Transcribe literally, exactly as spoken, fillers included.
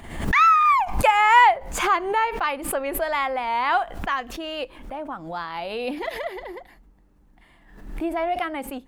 แกฉันได้ไปสวิตเซอร์แลนด์แล้วตามที่ได้หวังไว้ดีใจด้วยกันหน่อยสิ